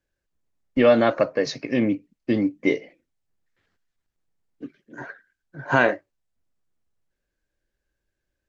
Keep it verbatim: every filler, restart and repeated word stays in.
言わなかったでしたっけ？海、ウニって。はい。